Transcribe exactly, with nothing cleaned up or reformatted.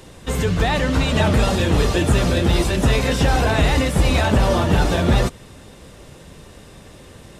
To better me now, coming with the timpanis and take a shot of Hennessy. I know I'm not the man.